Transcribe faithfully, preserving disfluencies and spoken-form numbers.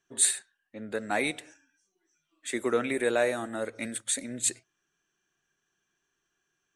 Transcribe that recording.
In the night, she could only rely on her instincts.